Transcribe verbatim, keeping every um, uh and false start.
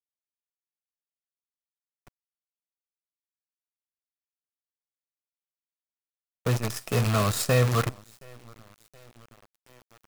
Pues es que no sé, porque